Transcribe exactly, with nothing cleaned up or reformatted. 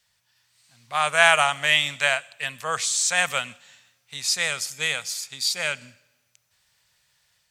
And by that I mean that in verse seven, he says this. He said,